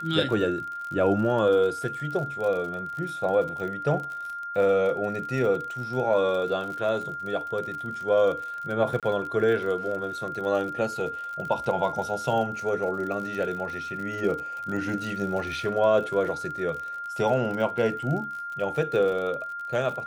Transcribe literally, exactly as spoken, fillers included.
Il y a Ouais. quoi? Il y a, il y a au moins euh, sept huit ans, tu vois, euh, même plus, enfin ouais, à peu près huit ans. Euh, on était euh, toujours euh, dans la même classe, donc meilleurs potes et tout, tu vois. euh, Même après, pendant le collège, euh, bon, même si on était dans la même classe, euh, on partait en vacances ensemble, tu vois. Genre le lundi, j'allais manger chez lui, euh, le jeudi, il venait manger chez moi, tu vois. Genre c'était euh, c'était vraiment mon meilleur gars et tout. Et en fait, euh, quand même, à partir